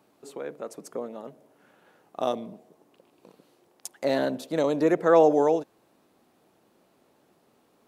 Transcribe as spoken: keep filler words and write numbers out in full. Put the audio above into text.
this way, but that's what's going on. Um, and you know, in data parallel world,